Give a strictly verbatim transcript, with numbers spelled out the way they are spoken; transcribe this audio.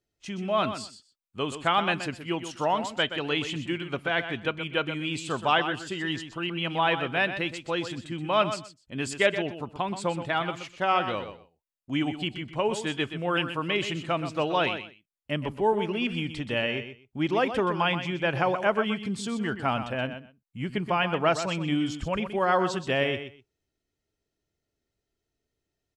two months. Those comments have fueled strong speculation due to the fact that W W E Survivor Series Premium Live event takes place in two months and is scheduled for Punk's hometown of Chicago. We will keep you posted if more information comes to light. And before we leave you today, we'd like to remind you that however you consume your content, you can find the wrestling news twenty-four hours a day